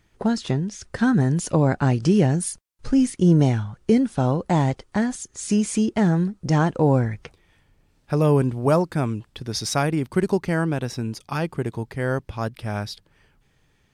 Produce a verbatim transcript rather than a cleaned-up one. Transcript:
Questions, comments, or ideas, please email info at s c c m dot org. Hello and welcome to the Society of Critical Care Medicine's iCritical Care podcast.